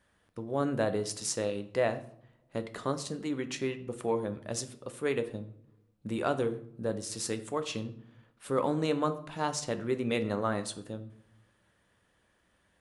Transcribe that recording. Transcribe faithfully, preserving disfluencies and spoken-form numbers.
The one, that is to say, Death, had constantly retreated before him as if afraid of him. The other, that is to say, Fortune, for only a month past had really made an alliance with him.